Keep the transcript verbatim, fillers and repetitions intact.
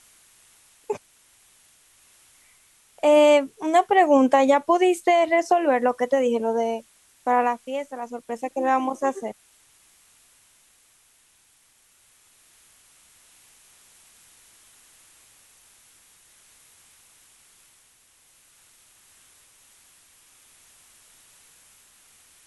Eh, una pregunta, ¿ya pudiste resolver lo que te dije, lo de para la fiesta, la sorpresa que le vamos a hacer?